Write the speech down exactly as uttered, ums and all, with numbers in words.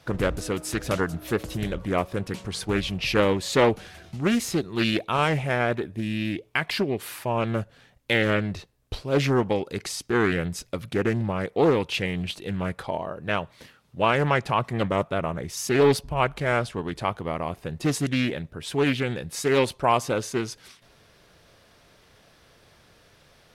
Welcome to episode six hundred fifteen of the Authentic Persuasion Show. So recently I had the actual fun and pleasurable experience of getting my oil changed in my car. Now, why am I talking about that on a sales podcast where we talk about authenticity and persuasion and sales processes?